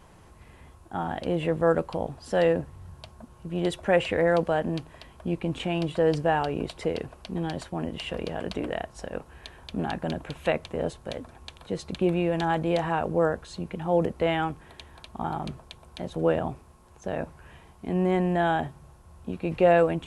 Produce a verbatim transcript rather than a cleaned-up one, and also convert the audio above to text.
uh, is your vertical. So if you just press your arrow button, you can change those values too. And I just wanted to show you how to do that. So I'm not going to perfect this, but just to give you an idea how it works, you can hold it down um, as well. So, and then uh, you could go and